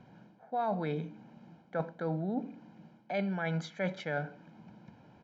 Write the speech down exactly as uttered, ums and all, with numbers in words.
Huawei, Doctor Wu, and Mindstretcher.